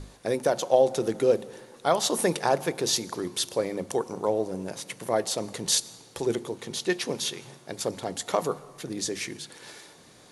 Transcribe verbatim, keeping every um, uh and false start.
I think that's all to the good. I also think advocacy groups play an important role in this to provide some cons- political constituency and sometimes cover for these issues.